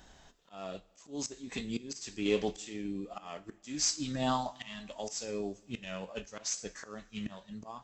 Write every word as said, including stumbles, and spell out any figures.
uh, tools that you can use to be able to uh, reduce email and also, you know, address the current email inbox.